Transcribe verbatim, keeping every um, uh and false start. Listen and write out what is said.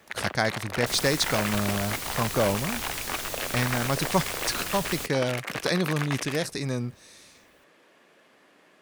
ik ga kijken of ik backstage kan, uh, kan komen. En, uh, maar toen kwam, toen kwam ik uh, op de een of andere manier terecht in een,